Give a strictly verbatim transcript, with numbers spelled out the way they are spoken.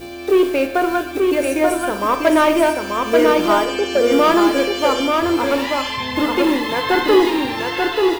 पेपर्वर्क इत्यस्य समापनाय समापनाय निर्माणं कृत्वा निर्माणं कृत्वा त्रुटिं न कर्तुं न कर्तुं